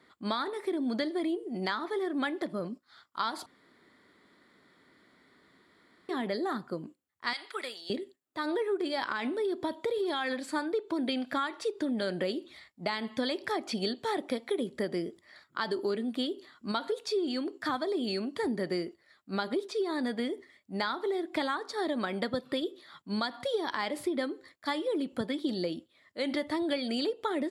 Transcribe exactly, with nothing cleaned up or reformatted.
மாநகர முதல்வரின் நாவலர் மண்டபம் ஆடல் ஆகும். அன்புடையீர் தங்களுடைய அண்மைய பத்திரிகையாளர் சந்திப்பொன்றின் காட்சி துண்டொன்றை டான் தொலைக்காட்சியில் பார்க்க கிடைத்தது. அது ஒருங்கே மகிழ்ச்சியையும் கவலையையும் தந்தது. மகிழ்ச்சியானது நாவலர் கலாச்சார மண்டபத்தை மத்திய அரசிடம் கையளிப்பது இல்லை என்ற தங்கள் நிலைப்பாடு